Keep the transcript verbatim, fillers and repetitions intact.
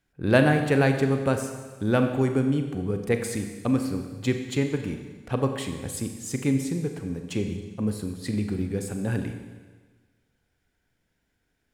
ꯂꯅꯥꯏ ꯆꯂꯥꯏꯖꯕ bus, ꯂꯝꯀꯣꯏꯕ ꯃꯤ ꯄꯨꯕ taxi ꯑꯃꯁꯨꯡ ꯖꯤꯞ ꯆꯦꯟꯕꯒꯤ ꯊꯕꯛꯁꯤꯡ ꯑꯁꯤ ꯁꯤꯛꯀꯤꯝ ꯁꯤꯟꯕ ꯊꯨꯡꯅ ꯆꯦꯜꯂꯤ ꯑꯃꯁꯨꯡ ꯁꯤꯂꯤꯒꯨꯔꯤꯒ ꯁꯝꯅꯍꯜꯂꯤ꯫